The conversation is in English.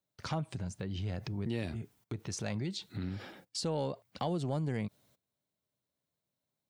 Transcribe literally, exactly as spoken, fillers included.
confidence that he had with yeah. with this language. Mm. So I was wondering,